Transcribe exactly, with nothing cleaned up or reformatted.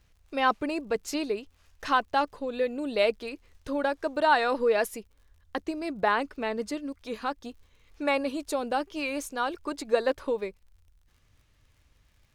ਮੈਂ ਆਪਣੇ ਬੱਚੇ ਲਈ ਖਾਤਾ ਖੋਲ੍ਹਣ ਨੂੰ ਲੈ ਕੇ ਥੋੜ੍ਹਾ ਘਬਰਾਇਆ ਹੋਇਆ ਸੀ ਅਤੇ ਮੈਂ ਬੈਂਕ ਮੈਨੇਜਰ ਨੂੰ ਕਿਹਾ ਕੀ ਮੈਂ ਨਹੀਂ ਚਾਹੁੰਦਾ ਕੀ ਇਸ ਨਾਲ ਕੁੱਝ ਗਲਤ ਹੋਵੇ।